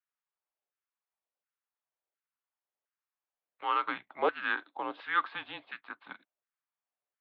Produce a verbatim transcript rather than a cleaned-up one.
まあ、なんか、いマジでこの中学生人生ってやつ